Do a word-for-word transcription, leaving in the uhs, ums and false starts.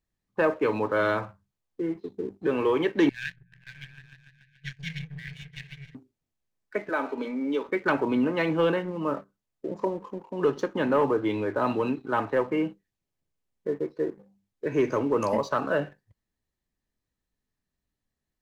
Theo kiểu một, ờ, cái cái cái đường lối nhất định. Cách làm của mình nhiều cách làm của mình nó nhanh hơn ấy, nhưng mà cũng không không không được chấp nhận đâu, bởi vì người ta muốn làm theo cái cái cái cái, cái hệ thống của nó sẵn rồi.